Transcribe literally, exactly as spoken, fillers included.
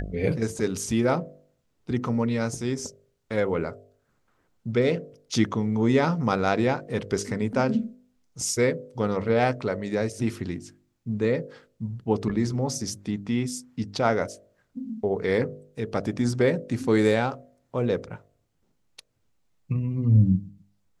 A ver. Es el SIDA, tricomoniasis, ébola. B, chikungunya, malaria, herpes genital. C, gonorrea, clamidia y sífilis. D, botulismo, cistitis y chagas. O E, hepatitis B, tifoidea o lepra. Mm,